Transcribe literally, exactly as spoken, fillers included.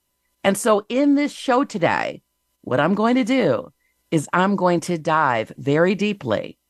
And so in this show today, what I'm going to do is I'm going to dive very deeply